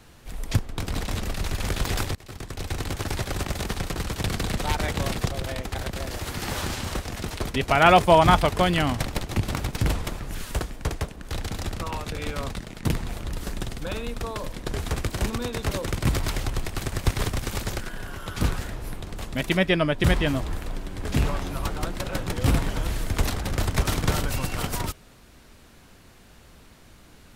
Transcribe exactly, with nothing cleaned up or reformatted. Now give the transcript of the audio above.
Dispara los fogonazos, coño. No, tío. Médico. Un médico. Me estoy metiendo, me estoy metiendo.